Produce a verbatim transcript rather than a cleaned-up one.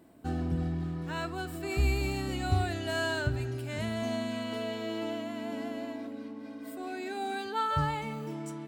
I will feel your loving care, for your light